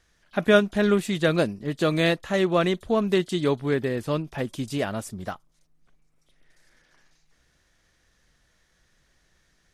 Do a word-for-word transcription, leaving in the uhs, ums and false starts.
한편 펠로시 의장은 일정에 타이완이 포함될지 여부에 대해선 밝히지 않았습니다.